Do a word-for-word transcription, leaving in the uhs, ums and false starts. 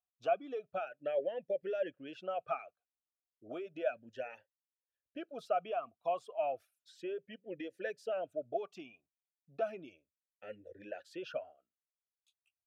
Jabi Lake Park na one popular recreational park wey dey Abuja. People sabi am cause of say people dey flex am for boating, dining and relaxation.